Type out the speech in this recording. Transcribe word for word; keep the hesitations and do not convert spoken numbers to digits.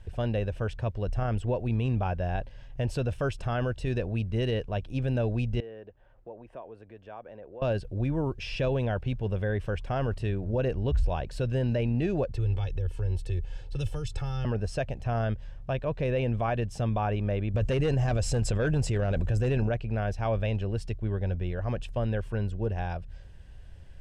Fun Day the first couple of times, what we mean by that. And so the first time or two that we did it, like even though we did what we thought was a good job, and it was, we were showing our people the very first time or two what it looks like. So then they knew what to invite their friends to. So the first time or the second time, like, okay, they invited somebody maybe, but they didn't have a sense of urgency around it because they didn't recognize how evangelistic we were going to be or how much fun their friends would have.